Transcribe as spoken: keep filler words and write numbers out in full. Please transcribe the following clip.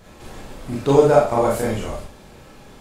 em toda a U F R J.